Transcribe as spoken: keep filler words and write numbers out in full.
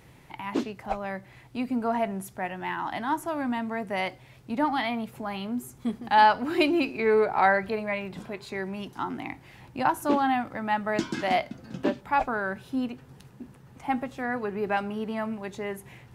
ashy color, you can go ahead and spread them out. And also remember that you don't want any flames uh, when you, you are getting ready to put your meat on there. You also want to remember that the proper heat temperature would be about medium, which is